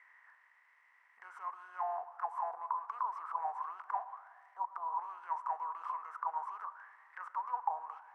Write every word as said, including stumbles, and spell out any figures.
Desearía casarme contigo si fueras rico o pobre y hasta de origen desconocido, respondió el conde.